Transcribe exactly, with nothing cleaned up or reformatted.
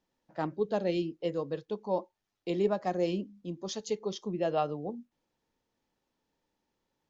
kanpotarrei edo bertoko elebakarrei inposatzeko eskubidea dugu?